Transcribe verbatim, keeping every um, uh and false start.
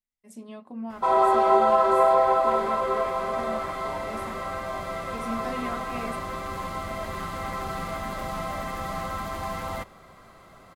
enseñó como a apreciar más que siento yo que es